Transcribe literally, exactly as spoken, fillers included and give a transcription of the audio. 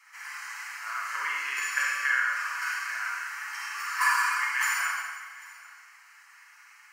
Uh, so easy to take care of.